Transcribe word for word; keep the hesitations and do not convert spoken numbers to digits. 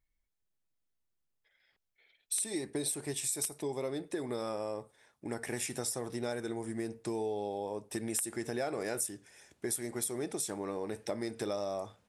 Sì, penso che ci sia stato veramente una, una crescita straordinaria del movimento tennistico italiano e anzi penso che in questo momento siamo nettamente la,